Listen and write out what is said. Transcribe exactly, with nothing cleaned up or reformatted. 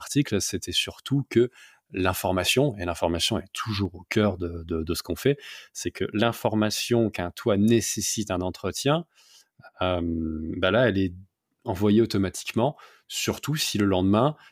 article, c'était surtout que l'information, et l'information est toujours au cœur de, de, de ce qu'on fait, c'est que l'information qu'un toit nécessite un entretien, euh, bah là, elle est envoyée automatiquement, surtout si le lendemain,